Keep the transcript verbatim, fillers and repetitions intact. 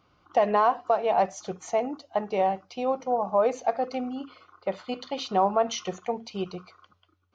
Danach war er als Dozent an der Theodor-Heuss-Akademie der Friedrich-Naumann-Stiftung tätig.